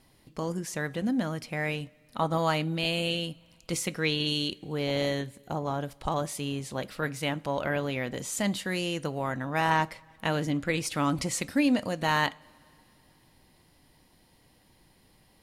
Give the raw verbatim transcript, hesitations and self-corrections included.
people who served in the military, although I may disagree with a lot of policies, like, for example, earlier this century, the war in Iraq, I was in pretty strong disagreement with that.